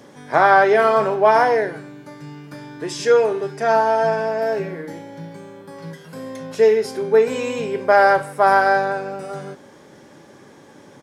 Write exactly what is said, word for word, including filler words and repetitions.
high on a wire. They sure look tired, chased away by fire.